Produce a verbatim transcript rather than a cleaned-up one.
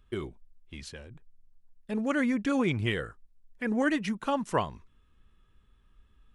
"You," he said. "And what are you doing here? And where did you come from?"